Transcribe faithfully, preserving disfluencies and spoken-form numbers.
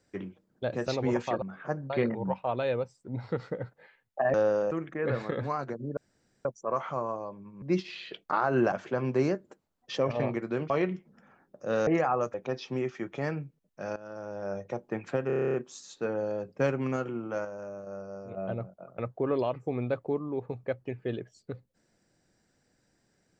لا استنى، بالراحة عليا. كانسبيريشن حد طيب جامد. بالراحة عليا بس. آه، دول كده مجموعة جميلة بصراحة. ديش على الأفلام ديت شاوشنج اه ريديمشن، هي على كاتش مي اف يو كان، كابتن فيليبس، تيرمينال. انا انا كل اللي عارفه من ده كله كابتن فيليبس.